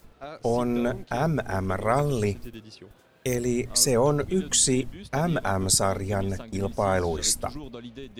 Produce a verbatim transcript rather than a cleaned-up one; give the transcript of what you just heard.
on M M-ralli, eli se on yksi M M-sarjan kilpailuista.